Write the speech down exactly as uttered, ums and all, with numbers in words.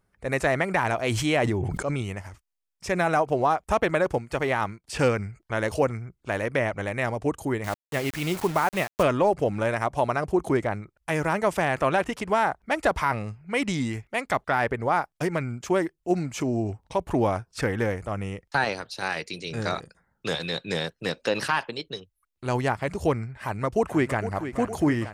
แต่ในใจแม่งด่าเราไอ้เหี้ยอยู่ก็มีนะครับฉะนั้นแล้วผมว่าถ้าเป็นไปได้ผมจะพยายามเชิญหลายๆคนหลายๆแบบหลายๆแนวมาพูดคุยนะครับอย่าง อี พี นี้คุณบาสเนี่ยเปิดโลกผมเลยนะครับพอมานั่งพูดคุยกันไอ้ร้านกาแฟตอนแรกที่คิดว่าแม่งจะพังไม่ดีแม่งกลับกลายเป็นว่าเฮ้ยมันช่วยอุ้มชูครอบครัวเฉยเลยตอนนี้ใช่ครับใช่จริงๆก็เหนือเหนือเหนือเหนือเกินคาดไปนิดนึงเราอยากให้ทุกคนหันมาพูดคุยกันครับพูดคุย